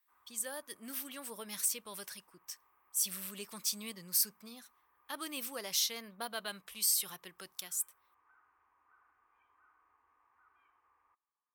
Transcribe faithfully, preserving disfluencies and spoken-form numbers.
épisode, nous voulions vous remercier pour votre écoute. Si vous voulez continuer de nous soutenir, abonnez-vous à la chaîne Bababam Plus sur Apple Podcast.